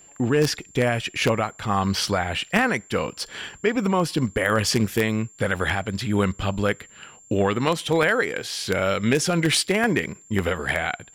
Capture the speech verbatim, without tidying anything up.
risk-show.com slash anecdotes. Maybe the most embarrassing thing that ever happened to you in public, or the most hilarious uh, misunderstanding you've ever had.